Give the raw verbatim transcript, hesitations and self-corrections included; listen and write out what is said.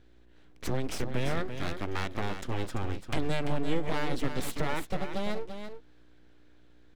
drinks a beer, like a Mad Dog twenty twenty. And then when you guys are distracted again,